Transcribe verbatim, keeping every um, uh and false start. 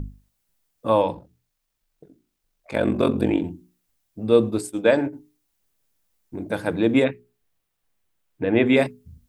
اه. كان ضد مين؟ ضد السودان، منتخب ليبيا، ناميبيا،